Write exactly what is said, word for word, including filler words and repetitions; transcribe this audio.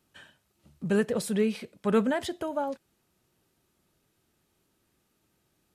Byly ty osudy jich podobné před tou válkou?